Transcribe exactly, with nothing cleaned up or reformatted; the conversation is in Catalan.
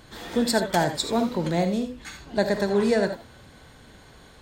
concertats o en conveni, la categoria de